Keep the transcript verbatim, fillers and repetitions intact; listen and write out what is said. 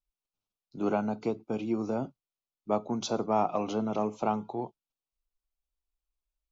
Durant aquest període va conservar el general Franco